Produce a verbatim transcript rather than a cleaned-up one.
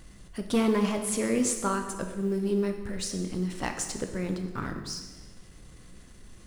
Again, I had serious thoughts of removing my person and effects to the Brandon Arms.